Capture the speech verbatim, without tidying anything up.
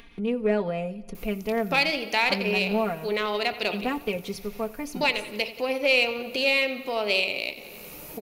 New railway to Penderma, para editar eh, una obra propia. Bueno, después de un tiempo de